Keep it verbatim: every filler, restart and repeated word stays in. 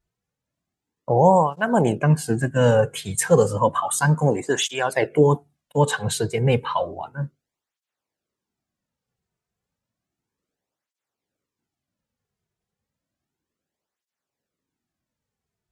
哦，那么你当时这个体测的时候跑三公里是需要在多多长时间内跑完呢？